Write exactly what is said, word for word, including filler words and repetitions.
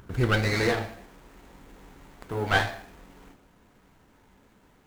พิมพ์วันนี้หรือยังดูไหม